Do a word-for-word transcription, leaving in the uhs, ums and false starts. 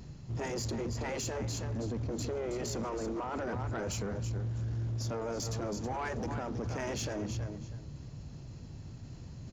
pays to be patient and to continue use of only moderate pressure so as to avoid the complication